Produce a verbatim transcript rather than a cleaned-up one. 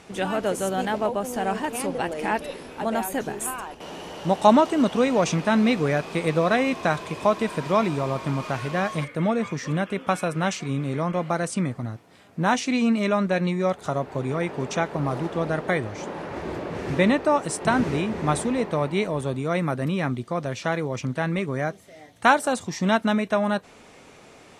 جهاد آزادانه و با صراحت صحبت کرد مناسب است. مقامات مترو واشنگتن میگوید که اداره تحقیقات فدرال ایالات متحده احتمال خشونت پس از نشر این اعلان را بررسی میکند. نشر این اعلان در نیویورک خرابکاری‌های کوچک و محدود را در پی داشت. بنتا استندلی، مسئول اتحادیه آزادی‌های مدنی آمریکا در شهر واشنگتن میگوید ترس از خشونت نمیتواند